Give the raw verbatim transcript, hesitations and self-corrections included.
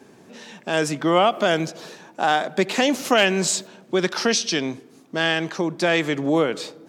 as he grew up, and uh, became friends with a Christian man called David Wood.